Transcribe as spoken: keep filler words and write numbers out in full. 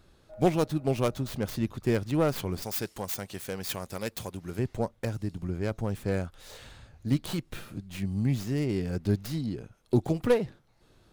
Bonjour à toutes, bonjour à tous, merci d'écouter R D W A sur le cent sept point cinq F M et sur internet w w w point r d w a point f r. L'équipe du musée de Die au complet.